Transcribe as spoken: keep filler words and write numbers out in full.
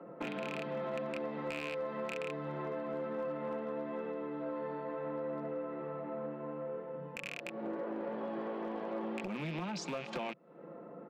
When we last left off,